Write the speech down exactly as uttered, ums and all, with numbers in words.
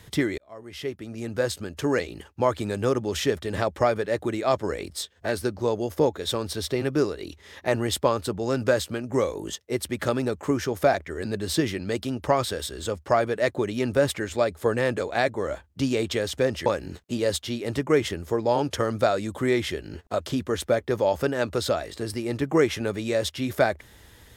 Criteria are reshaping the investment terrain, marking a notable shift in how private equity operates. As the global focus on sustainability and responsible investment grows, it's becoming a crucial factor in the decision-making processes of private equity investors like Fernando Aguirre, D H S Venture. one. E S G integration for long-term value creation. A key perspective often emphasized is the integration of E S G factors